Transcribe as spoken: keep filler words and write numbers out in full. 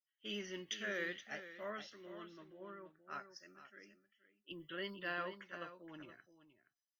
He is interred at Forest Lawn Memorial Park Cemetery in Glendale, California.